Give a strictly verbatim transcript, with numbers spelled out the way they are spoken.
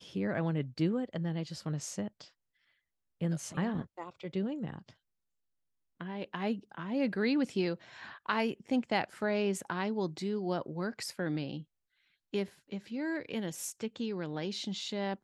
hear, I want to do it. And then I just want to sit in silence yeah. after doing that. I, I, I agree with you. I think that phrase, I will do what works for me. If, if you're in a sticky relationship